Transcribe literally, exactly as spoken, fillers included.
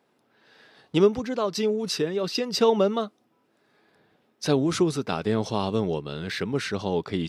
你们不知道进屋前要先敲门吗？在无数次打电话问我们什么时候可以